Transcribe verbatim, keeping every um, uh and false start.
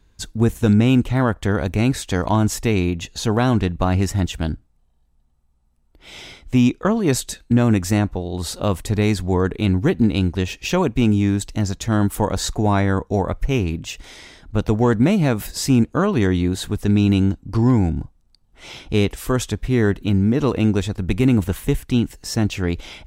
with the main character, a gangster, on stage surrounded by his henchmen. The earliest known examples of today's word in written English show it being used as a term for a squire or a page, but the word may have seen earlier use with the meaning groom. It first appeared in Middle English at the beginning of the fifteenth century